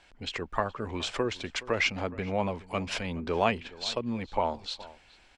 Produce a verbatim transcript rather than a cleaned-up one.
Mister Parker, whose first expression had been one of unfeigned delight, suddenly paused.